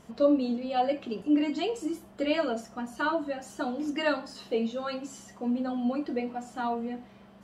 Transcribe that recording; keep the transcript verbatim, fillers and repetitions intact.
tomilho e alecrim. Ingredientes estrelas com a sálvia são os grãos, feijões, combinam muito bem com a sálvia,